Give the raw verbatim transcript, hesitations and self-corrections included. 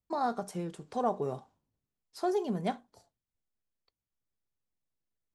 드라마가 제일 좋더라고요. 선생님은요?